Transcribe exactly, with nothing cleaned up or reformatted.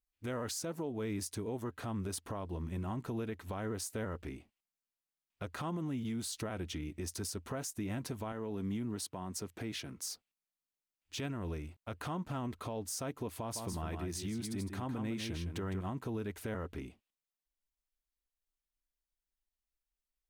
There are several ways to overcome this problem in oncolytic virus therapy. A commonly used strategy is to suppress the antiviral immune response of patients. Generally, a compound called cyclophosphamide is used in combination during oncolytic therapy.